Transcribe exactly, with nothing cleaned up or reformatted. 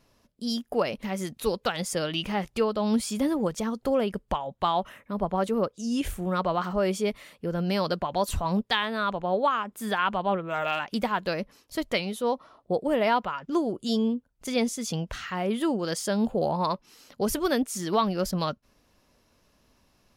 衣柜开始做断舍离，开始丢东西，但是我家又多了一个宝宝，然后宝宝就会有衣服，然后宝宝还会有一些有的没有的宝宝床单啊，宝宝袜子啊，宝宝一大堆，所以等于说我为了要把录音这件事情排入我的生活，我是不能指望有什么